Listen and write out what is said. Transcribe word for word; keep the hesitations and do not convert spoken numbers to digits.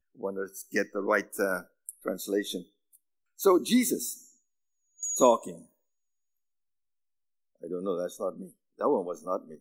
want to get the right uh, translation. So Jesus talking. I don't know, that's not me. That one was not me.